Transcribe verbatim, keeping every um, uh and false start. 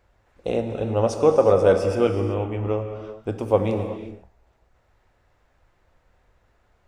en, en una mascota para saber si se vuelve un nuevo miembro de tu familia.